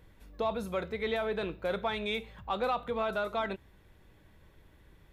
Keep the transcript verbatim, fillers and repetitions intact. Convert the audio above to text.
तो आप इस भर्ती के लिए आवेदन कर पाएंगे। अगर आपके पास आधार कार्ड